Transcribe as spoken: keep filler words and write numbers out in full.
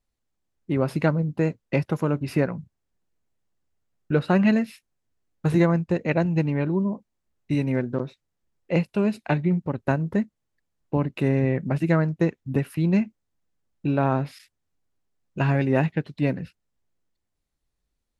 Y básicamente esto fue lo que hicieron. Los ángeles básicamente eran de nivel uno y de nivel dos. Esto es algo importante porque básicamente define las, las habilidades que tú tienes.